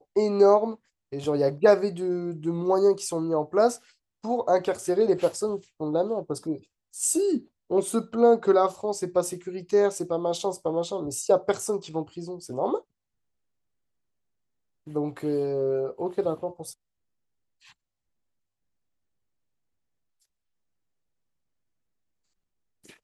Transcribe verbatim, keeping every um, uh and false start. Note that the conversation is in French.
énorme. Et genre, il y a gavé de, de moyens qui sont mis en place pour incarcérer les personnes qui font de la merde. Parce que si on se plaint que la France n'est pas sécuritaire, c'est pas machin, c'est pas machin, mais s'il y a personne qui va en prison, c'est normal. Donc, euh, ok, d'accord pour ça.